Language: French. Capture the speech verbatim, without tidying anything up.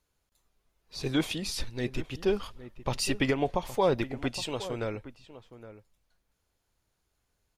Ses deux fils, Nate et Peter, participent également parfois à des compétitions nationales.